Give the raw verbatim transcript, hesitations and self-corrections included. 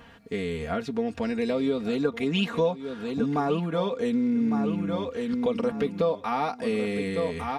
Eh, a ver si podemos poner el audio de lo que dijo Maduro en Maduro en, con respecto a, eh,